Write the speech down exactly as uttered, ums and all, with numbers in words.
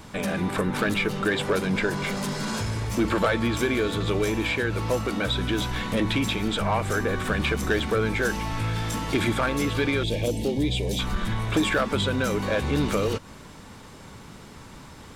And from Friendship Grace Brethren Church. We provide these videos as a way to share the pulpit messages and teachings offered at Friendship Grace Brethren Church. If you find these videos a helpful resource, please drop us a note at info